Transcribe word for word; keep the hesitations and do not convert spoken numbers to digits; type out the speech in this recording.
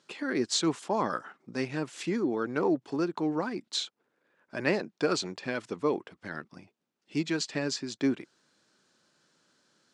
carry it so far they have few or no political rights. An ant doesn't have the vote, apparently. He just has his duty.